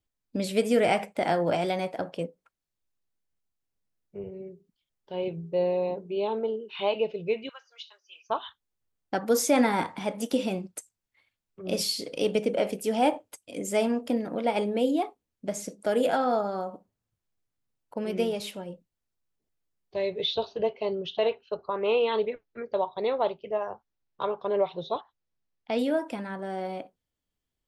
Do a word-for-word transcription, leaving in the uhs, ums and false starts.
مش فيديو رياكت او اعلانات او كده. مم. طيب آه، بيعمل حاجة في الفيديو بس مش تمثيل، صح؟ طب بصي انا هديكي هنت. مم. إيش بتبقى فيديوهات زي ممكن نقول علمية بس بطريقة كوميدية مم. شوية. طيب الشخص ده كان مشترك في قناة، يعني بيعمل تبع قناة وبعد كده عمل قناة لوحده، صح؟ ايوه كان على